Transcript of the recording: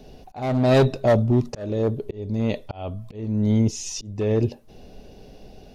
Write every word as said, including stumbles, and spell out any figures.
Ahmed Abou Taleb est né à Beni Sidel.